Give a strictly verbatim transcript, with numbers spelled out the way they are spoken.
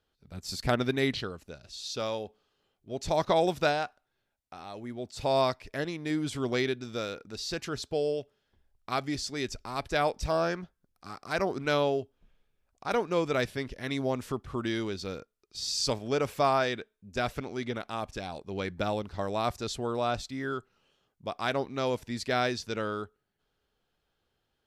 That's just kind of the nature of this. So we'll talk all of that. Uh, we will talk any news related to the, the Citrus Bowl. Obviously, it's opt-out time. I, I don't know. I don't know that I think anyone for Purdue is a solidified, definitely going to opt out the way Bell and Karlaftis were last year. But I don't know if these guys that are